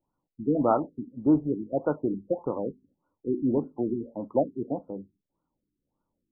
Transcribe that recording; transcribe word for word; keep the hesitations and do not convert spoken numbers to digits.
Dombasle désire y attaquer la forteresse et y exposer son plan au conseil.